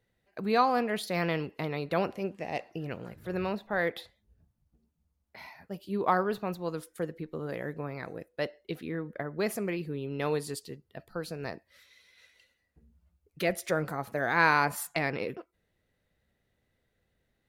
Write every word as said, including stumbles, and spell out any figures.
we all understand, and, and I don't think that, you know, like for the most part, like you are responsible to, for the people that are going out with. But if you are with somebody who you know is just a, a person that gets drunk off their ass and it